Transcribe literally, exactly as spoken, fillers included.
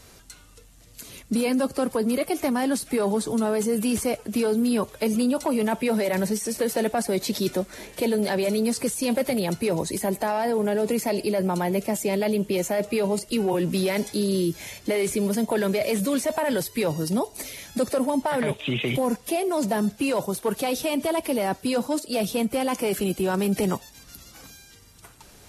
Bien, doctor, pues mire que el tema de los piojos, uno a veces dice, Dios mío, el niño cogió una piojera, no sé si esto a usted le pasó de chiquito, que los, había niños que siempre tenían piojos y saltaba de uno al otro y, sal, y las mamás le que hacían la limpieza de piojos y volvían y le decimos en Colombia, es dulce para los piojos, ¿no? Doctor Juan Pablo, sí, sí. ¿Por qué nos dan piojos? Porque hay gente a la que le da piojos y hay gente a la que definitivamente no.